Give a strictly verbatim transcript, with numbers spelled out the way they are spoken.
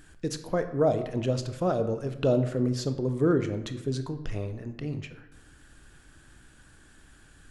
It's quite right and justifiable if done from a simple aversion to physical pain and danger.